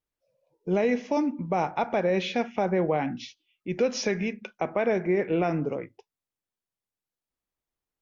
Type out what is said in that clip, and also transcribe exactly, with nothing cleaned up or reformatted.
L'iPhone va aparèixer fa deu anys, i tot seguit aparegué l'Android.